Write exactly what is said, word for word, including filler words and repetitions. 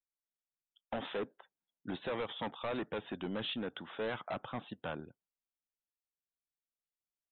En fait, le serveur central est passé de machine à tout faire à principal.